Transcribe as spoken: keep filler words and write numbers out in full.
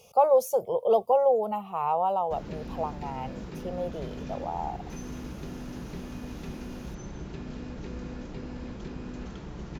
ก็รู้สึก ร เราก็รู้นะคะว่าเราแบบมีพลังงานที่ไม่ดี แต่ว่า